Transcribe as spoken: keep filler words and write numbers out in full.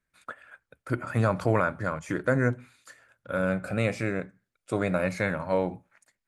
特很想偷懒，不想去。但是，嗯、可能也是作为男生，然后